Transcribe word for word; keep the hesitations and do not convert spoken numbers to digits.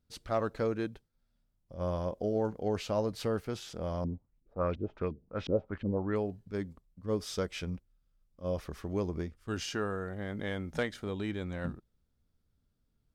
It's powder coated uh, or or solid surface. Um, uh, just to, that's, that's become a real big growth section uh, for for Willoughby. For sure, and and thanks for the lead in there.